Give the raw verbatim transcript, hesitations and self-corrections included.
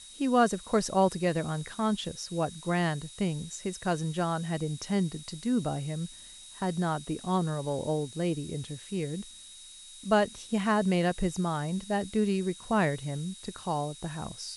He was, of course, altogether unconscious what grand things his cousin John had intended to do by him, had not the honourable old lady interfered, but he had made up his mind that duty required him to call at the house.